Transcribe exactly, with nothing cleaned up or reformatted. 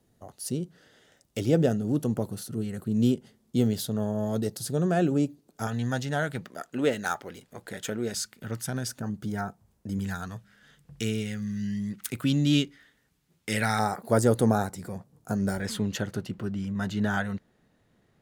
Nozzi, e lì abbiamo dovuto un po' costruire, quindi io mi sono detto, secondo me lui ha un immaginario che... Lui è Napoli, ok? Cioè lui è Rozzano e Scampia di Milano, e, e quindi era quasi automatico andare su un certo tipo di immaginario.